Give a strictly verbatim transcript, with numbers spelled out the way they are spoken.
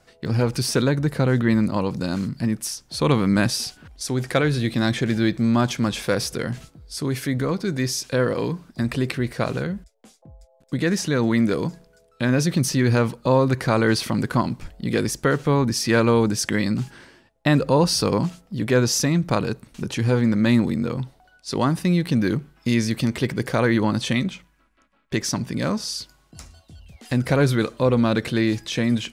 You'll have to select the color green on all of them, and it's sort of a mess. So with colors you can actually do it much much faster. So if we go to this arrow and click recolor, we get this little window, and as you can see you have all the colors from the comp. You get this purple, this yellow, this green, and also you get the same palette that you have in the main window. So one thing you can do is you can click the color you want to change, pick something else, and colors will automatically change